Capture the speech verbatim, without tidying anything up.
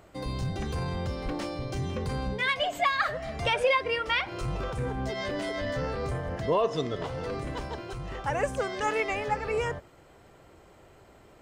नानिसा, कैसी लग रही हूँ मैं? बहुत सुंदर। अरे सुंदर ही नहीं लग रही है,